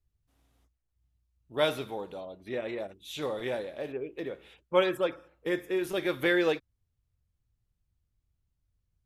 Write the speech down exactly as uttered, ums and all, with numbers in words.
Reservoir Dogs. Yeah, yeah, sure. Yeah, yeah. Anyway, anyway. But it's like it's it's like a very like